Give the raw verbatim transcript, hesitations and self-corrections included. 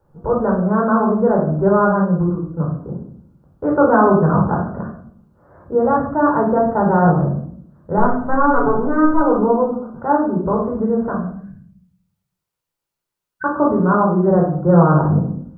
podľa mňa malo vyzerať vzdelávanie budúcnosti? Je to záľudná otázka. Je ľahká aj ťažká zároveň. Ľahká, lebo z nejakého dôvodu každý pocit, že sa ako by malo vyzerať vzdelávanie.